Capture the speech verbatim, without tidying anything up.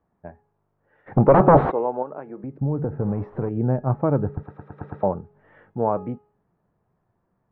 Împăratul Solomon a iubit multe femei străine afară de Faraon, Moabit,